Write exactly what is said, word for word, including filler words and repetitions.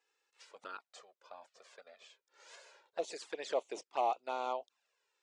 for that toolpath to finish. Let's just finish off this part now.